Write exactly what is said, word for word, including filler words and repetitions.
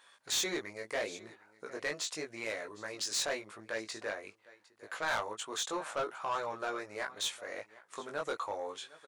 Assuming, again, that the density of the air remains the same from day to day, the clouds will still float high or low in the atmosphere from another cause.